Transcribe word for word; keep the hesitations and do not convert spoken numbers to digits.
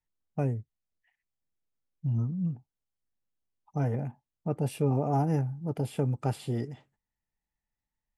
はい。うん、はい。私は、あ、ええ私は昔、